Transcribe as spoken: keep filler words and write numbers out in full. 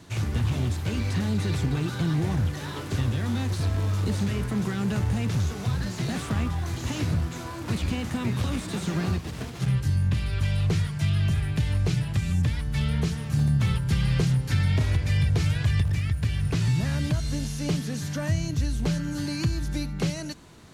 that holds eight times its weight in water. And their mix is made from ground-up paper. That's right, paper, which can't come close to ceramic. Now nothing seems as strange as when the leaves begin to